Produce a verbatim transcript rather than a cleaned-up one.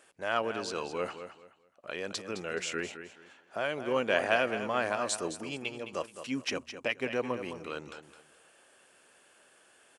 Now it is over. I enter the nursery. I am going to have in my house the weaning of the future beggardom of England.